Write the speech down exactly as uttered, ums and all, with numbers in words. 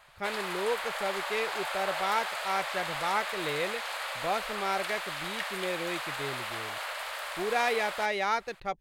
तखन लोकसभके उतरबाक आ चढ़बाक लेल बस मार्गक बीचमे रोकि देल गेल। पूरा यातायात ठप।